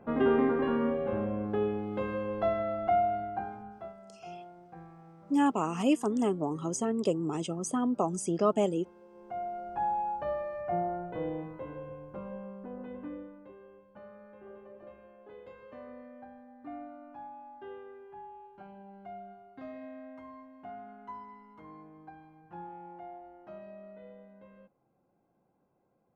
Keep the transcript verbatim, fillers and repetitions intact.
阿爸喺粉嶺皇后山徑買咗三磅士多啤梨。